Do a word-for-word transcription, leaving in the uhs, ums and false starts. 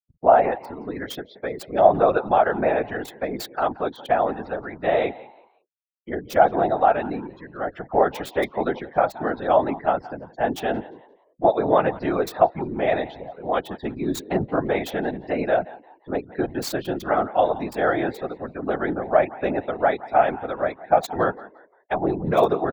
apply it to the leadership space. We all know that modern managers face complex challenges every day. You're juggling a lot of needs. Your direct reports, your stakeholders, your customers, they all need constant attention. What we want to do is help you manage that. We want you to use information and data to make good decisions around all of these areas so that we're delivering the right thing at the right time for the right customer. And we know that we're